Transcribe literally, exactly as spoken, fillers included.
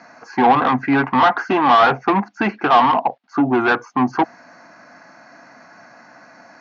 empfiehlt maximal fünfzig Gramm zugesetzten Zucker.